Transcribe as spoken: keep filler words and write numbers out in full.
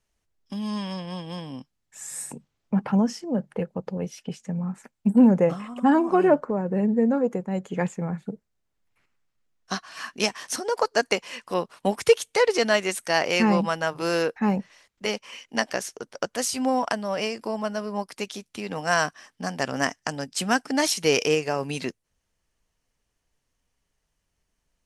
うんうんうん。すまあ、楽しむっていうことを意識してます。なので、単ああ、うん。語力は全然伸びてない気がします。あ、いや、そんなことだって、こう、目的ってあるじゃないですか、英語をはい。学ぶ。はい。で、なんか、そ私も、あの、英語を学ぶ目的っていうのが、なんだろうな、あの、字幕なしで映画を見る